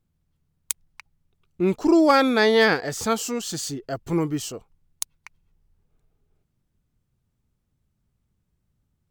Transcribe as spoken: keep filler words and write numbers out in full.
Nkuruwa nnan a ɛsa so sisi ɛpono bi so.